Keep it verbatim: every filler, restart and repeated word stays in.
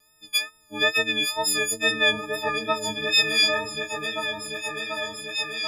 L'Académie française elle-même est